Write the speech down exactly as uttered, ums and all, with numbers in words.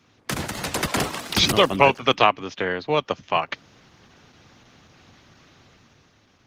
They're both at the top of the stairs. What the fuck?